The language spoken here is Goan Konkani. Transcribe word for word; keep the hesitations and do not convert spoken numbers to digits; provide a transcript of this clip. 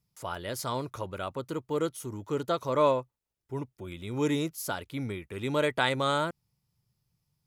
फाल्यांसावन खबरापत्र परत सुरू करतां खरो, पूण पयलींवरीच सारकी मेळटली मरे टायमार?